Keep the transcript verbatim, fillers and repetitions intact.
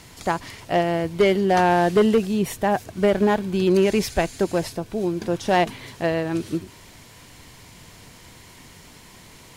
Eh, del, del leghista Bernardini rispetto a questo appunto, cioè eh,